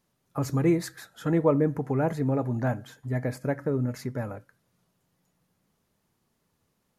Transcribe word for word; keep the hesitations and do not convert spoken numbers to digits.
Els mariscs són igualment populars i molt abundants, ja que es tracta d'un arxipèlag.